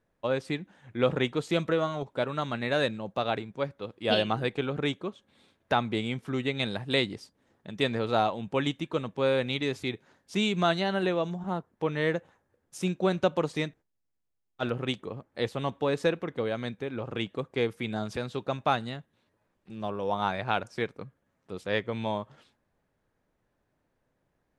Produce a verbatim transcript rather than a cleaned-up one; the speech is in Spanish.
decir, los ricos siempre van a buscar una manera de no pagar impuestos. Y Sí, además de que los ricos también influyen en las leyes. ¿Entiendes? O sea, un político no puede venir y decir, sí, mañana le vamos a poner cincuenta por ciento a los ricos. Eso no puede ser porque obviamente los ricos que financian su campaña no lo van a dejar, ¿cierto? Entonces es como,